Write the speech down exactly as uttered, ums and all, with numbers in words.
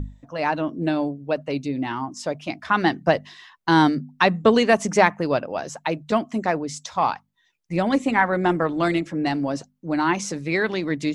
I don't know what they do now, so I can't comment, but um, I believe that's exactly what it was. I don't think I was taught. The only thing I remember learning from them was when I severely reduced